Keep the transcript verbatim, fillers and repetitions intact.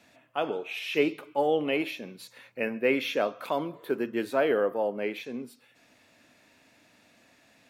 I will shake all nations, and they shall come to the desire of all nations.